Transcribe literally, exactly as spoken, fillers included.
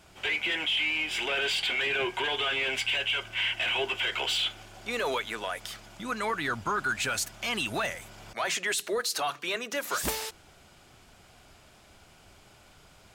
Bacon, cheese, lettuce, tomato, grilled onions, ketchup, and hold the pickles. You know what you like. You wouldn't order your burger just any way. Why should your sports talk be any different?